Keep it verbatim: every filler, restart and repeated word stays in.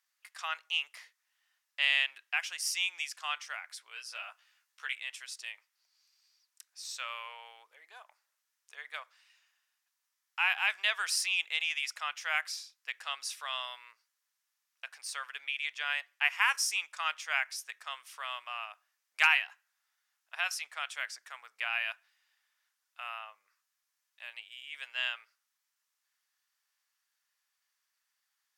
Con Incorporated, and actually seeing these contracts was uh, pretty interesting. So there you go. There you go. I, I've never seen any of these contracts that comes from a conservative media giant. I have seen contracts that come from uh, Gaia. I have seen contracts that come with Gaia. Um, and even them.